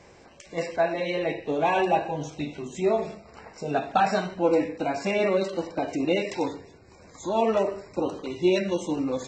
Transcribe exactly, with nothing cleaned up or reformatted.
esta ley electoral, la Constitución, se la pasan por el trasero estos cachurecos, solo protegiendo sus, los